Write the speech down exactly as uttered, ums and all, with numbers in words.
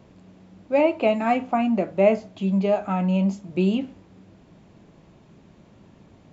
where can I find the best ginger onions beef